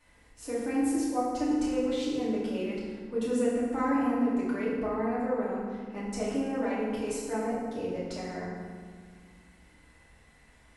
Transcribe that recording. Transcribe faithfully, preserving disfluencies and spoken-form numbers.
Sir Francis walked to the table she indicated, which was at the far end of the great barn of a room, and taking the writing case from it, gave it to her.